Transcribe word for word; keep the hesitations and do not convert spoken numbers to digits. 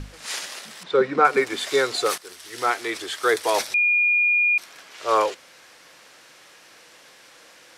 So you might need to skin something. You might need to scrape off. Uh,